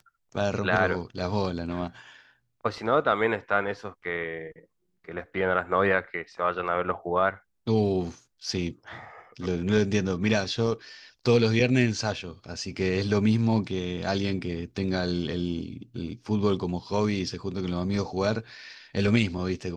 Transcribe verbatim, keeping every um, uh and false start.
para romper las Claro. bo- las bolas nomás. O si no, también están esos que, que les piden a las novias que se vayan a verlos jugar. Uf, sí, lo, lo entiendo. Mira, yo todos los viernes ensayo, así que es lo mismo que alguien que tenga el, el- el fútbol como hobby y se junta con los amigos a jugar, es lo mismo, ¿viste?